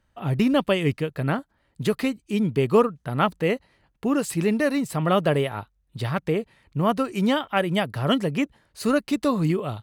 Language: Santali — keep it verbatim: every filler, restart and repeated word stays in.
ᱟᱹᱰᱤ ᱱᱟᱯᱟᱭ ᱟᱹᱭᱠᱟᱹᱜ ᱠᱟᱱᱟ ᱡᱚᱠᱷᱮᱡ ᱤᱧ ᱵᱮᱜᱚᱨ ᱛᱟᱱᱟᱵ ᱛᱮ ᱯᱩᱨᱟᱹ ᱥᱤᱞᱤᱱᱰᱟᱨ ᱤᱧ ᱥᱟᱢᱲᱟᱣ ᱫᱟᱲᱮᱭᱟᱜᱼᱟ, ᱡᱟᱦᱟᱸᱛᱮ ᱱᱚᱶᱟ ᱫᱚ ᱤᱧᱟᱹᱜ ᱟᱨ ᱤᱧᱟᱹᱜ ᱜᱷᱟᱨᱚᱸᱡᱽ ᱞᱟᱹᱜᱤᱫ ᱥᱩᱨᱚᱠᱠᱷᱤᱛᱚ ᱦᱩᱭᱩᱜᱼᱟ ᱾